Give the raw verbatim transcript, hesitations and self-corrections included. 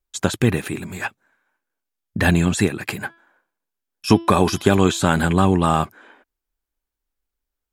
sitä spedefilmiä. Danny on sielläkin. Sukkahousut jaloissaan hän laulaa